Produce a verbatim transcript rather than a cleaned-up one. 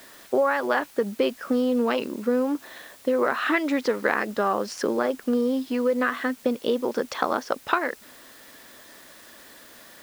Before I left the big clean white room, there were hundreds of rag dolls, so like me, you would not have been able to tell us apart.